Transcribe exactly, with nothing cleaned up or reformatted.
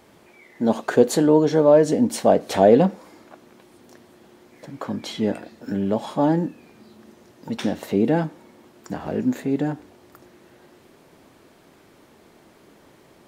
noch kürzer logischerweise in zwei Teile. Dann kommt hier ein Loch rein mit einer Feder, einer halben Feder.